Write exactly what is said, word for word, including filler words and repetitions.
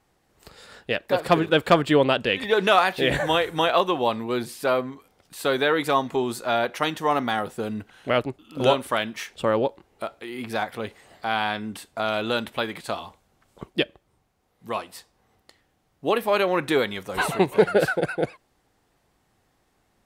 Yeah, they've covered, they've covered you on that dig. No, actually, yeah. my, my other one was... Um, so their examples, uh, train to run a marathon, marathon. learn what? French. Sorry, what? Uh, exactly. And uh, learn to play the guitar. Yep. Right. What if I don't want to do any of those three things?